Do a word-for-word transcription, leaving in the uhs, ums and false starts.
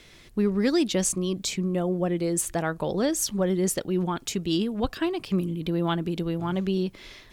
We really just need to know what it is that our goal is, what it is that we want to be. What kind of community do we want to be? Do we want to be